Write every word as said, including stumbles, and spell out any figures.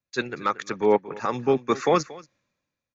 Magdeburg und Hamburg bevorzugt